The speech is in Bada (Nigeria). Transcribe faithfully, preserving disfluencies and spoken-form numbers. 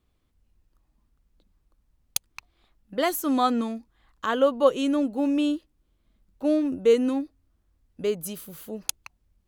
Blessing monu alobo inu gumi kun benu bedi fufu.